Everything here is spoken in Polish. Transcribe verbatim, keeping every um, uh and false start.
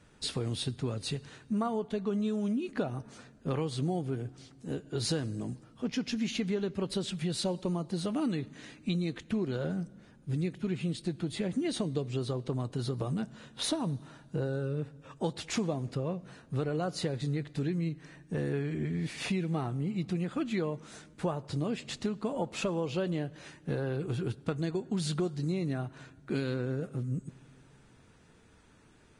swoją sytuację. Mało tego, nie unika rozmowy ze mną, choć oczywiście wiele procesów jest zautomatyzowanych i niektóre w niektórych instytucjach nie są dobrze zautomatyzowane. Sam e, odczuwam to w relacjach z niektórymi e, firmami i tu nie chodzi o płatność, tylko o przełożenie e, pewnego uzgodnienia e,